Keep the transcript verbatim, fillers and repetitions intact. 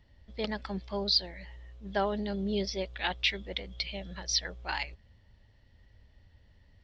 been a composer, though no music attributed to him has survived.